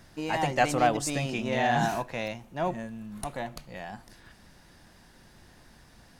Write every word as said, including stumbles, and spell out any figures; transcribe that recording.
Yeah, I think that's what I was be, thinking. Yeah. yeah. Okay. Nope. And, okay. Yeah.